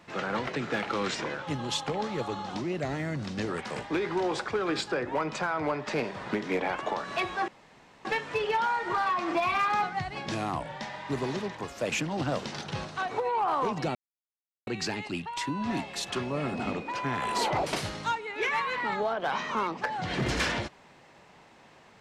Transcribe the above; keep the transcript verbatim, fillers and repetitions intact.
But I don't think that goes there. In the story of a gridiron miracle. League rules clearly state one town, one team. Meet me at half court. It's the fifty-yard line, Dad! Now, with a little professional help, Whoa. they've got exactly two weeks to learn how to pass. Are you ready? What a hunk.